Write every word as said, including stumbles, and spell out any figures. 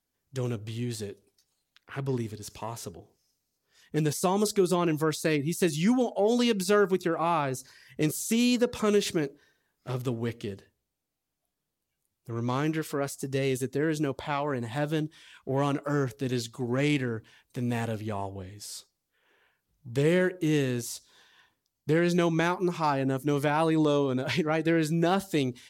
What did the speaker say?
Don't abuse it. I believe it is possible. And the psalmist goes on in verse eight. He says, you will only observe with your eyes and see the punishment of the wicked. The reminder for us today is that there is no power in heaven or on earth that is greater than that of Yahweh's. There is, there is no mountain high enough, no valley low enough, right? There is nothing